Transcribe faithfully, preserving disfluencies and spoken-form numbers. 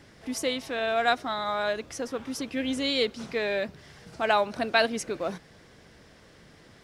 Plus safe, euh, voilà, enfin, que ça soit plus sécurisé et puis que voilà, on ne prenne pas de risques, quoi.